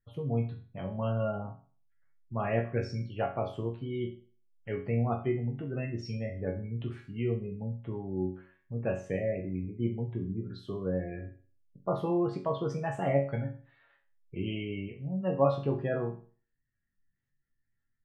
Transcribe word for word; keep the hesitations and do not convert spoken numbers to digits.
Gosto muito. É uma, uma época assim que já passou que eu tenho um apego muito grande assim, né? Já vi muito filme, muito muita série, li muito livro sobre é, passou se passou assim nessa época, né? E um negócio que eu quero